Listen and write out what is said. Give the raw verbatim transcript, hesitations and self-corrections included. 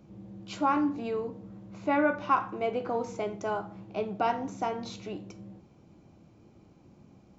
Chuan View Farrer Park Medical Centre and Ban San Street